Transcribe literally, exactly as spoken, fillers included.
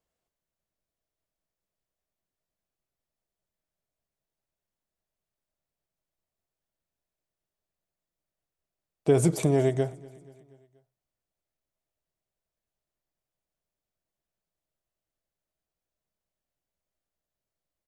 Der siebzehnjährige.